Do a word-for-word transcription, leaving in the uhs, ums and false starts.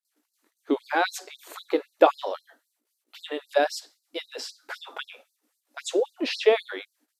who has a freaking dollar can invest in this company. That's one share.